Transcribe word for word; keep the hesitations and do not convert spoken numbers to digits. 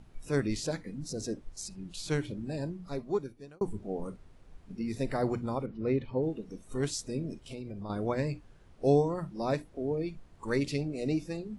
Thirty seconds, as it seemed certain then, I would have been overboard. Do you think I would not have laid hold of the first thing that came in my way? Oar, life buoy, grating, anything?